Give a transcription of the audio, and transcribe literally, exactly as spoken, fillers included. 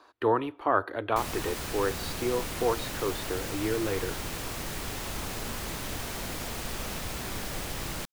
Dorney Park adopted it for its Steel Force coaster a year later.